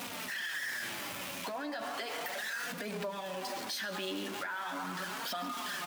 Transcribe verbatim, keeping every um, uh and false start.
Growing up thick, big boned, chubby, round, plump,